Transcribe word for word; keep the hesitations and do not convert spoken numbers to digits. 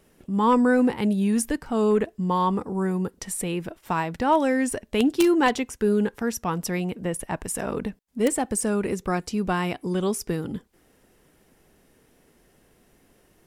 Momroom and use the code MOMROOM to save five dollars. Thank you, Magic Spoon, for sponsoring this episode. This episode is brought to you by Little Spoon.